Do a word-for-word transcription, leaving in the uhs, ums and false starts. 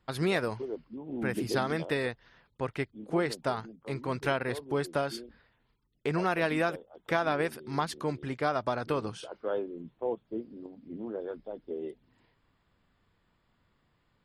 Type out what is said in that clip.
más miedo, precisamente porque cuesta encontrar respuestas en una realidad cada vez más complicada para todos.